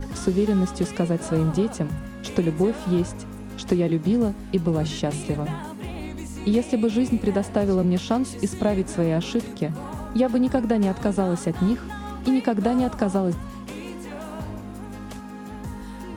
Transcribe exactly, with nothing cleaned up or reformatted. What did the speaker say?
с уверенностью сказать своим детям, что любовь есть, что я любила и была счастлива. И если бы жизнь предоставила мне шанс исправить свои ошибки, я бы никогда не отказалась от них и никогда не отказалась